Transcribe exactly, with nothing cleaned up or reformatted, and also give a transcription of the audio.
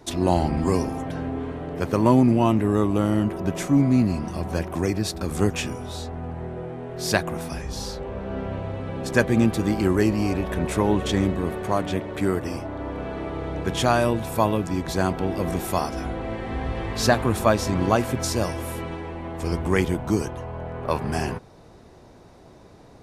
long road that the lone wanderer learned the true meaning of that greatest of virtues, sacrifice. Stepping into the irradiated control chamber of Project Purity, the child followed the example of the father, sacrificing life itself for the greater good of man.